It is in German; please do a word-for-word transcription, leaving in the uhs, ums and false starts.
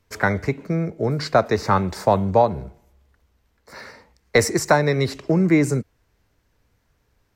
Wolfgang Picken und Stadtdechant von Bonn. Es ist eine nicht unwesentliche